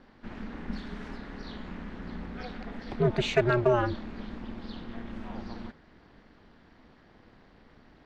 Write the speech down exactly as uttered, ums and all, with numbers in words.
Ну, вот еще одна была.